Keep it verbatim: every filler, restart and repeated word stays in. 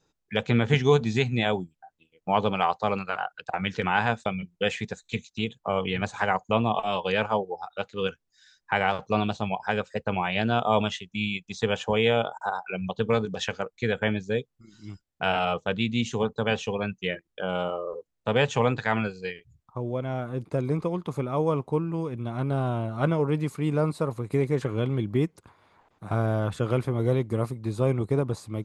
لكن ما فيش جهد ذهني قوي يعني. معظم الاعطال انا اتعاملت معاها فما بيبقاش في تفكير كتير. اه يعني مثلا حاجه عطلانه، اه اغيرها واركب غيرها. حاجه عطلانه مثلا حاجه في حته معينه، اه ماشي، دي دي سيبها شويه، ه- لما تبرد بشغل كده، فاهم ازاي؟ م- م. آه فدي دي شغل طبيعه شغلانتي يعني. آه طبيعه شغلانتك عامله ازاي؟ هو انا انت اللي انت قلته في الاول كله ان انا انا اوريدي فريلانسر، فكده كده شغال من البيت. آه شغال في مجال الجرافيك ديزاين وكده، بس